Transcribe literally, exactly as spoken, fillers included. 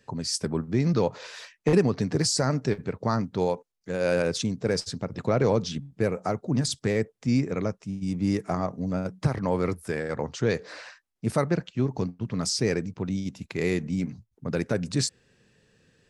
come si sta evolvendo, ed è molto interessante per quanto eh, ci interessa in particolare oggi per alcuni aspetti relativi a un turnover zero, cioè in Farber Cure con tutta una serie di politiche e di modalità di gestione